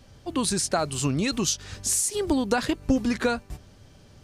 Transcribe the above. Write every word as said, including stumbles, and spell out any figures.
dos Estados Unidos, símbolo da República,